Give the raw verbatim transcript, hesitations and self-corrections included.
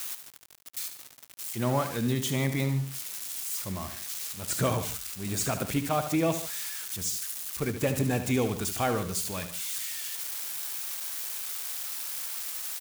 You know what? A new champion? Come on. Let's go. We just got the Peacock deal. Just put a dent in that deal with this pyro display.